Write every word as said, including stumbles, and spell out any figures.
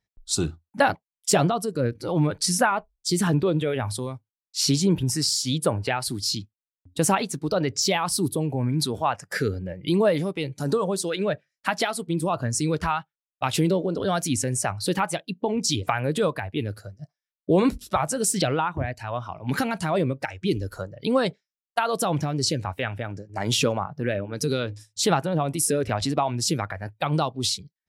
是。那讲到这个，我们其实大家其实很多人就有讲说，习近平是习总加速器，就是他一直不断的加速中国民主化的可能，因为会变，很多人会说，因为他加速民主化，可能是因为他把权力都用到自己身上，所以他只要一崩解，反而就有改变的可能。我们把这个视角拉回来台湾好了，我们看看台湾有没有改变的可能，因为大家都知道我们台湾的宪法非常非常的难修嘛，对不对？我们这个宪法征收条文第十二条，其实把我们的宪法改成刚到不行。